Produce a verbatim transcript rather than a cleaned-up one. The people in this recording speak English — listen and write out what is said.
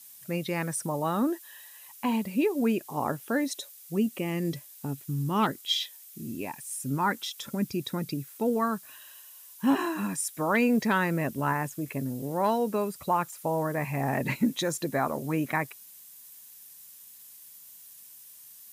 Me, Janice Malone, and here we are, first weekend of March. Yes, March twenty twenty-four. Ah, springtime at last. We can roll those clocks forward ahead in just about a week. I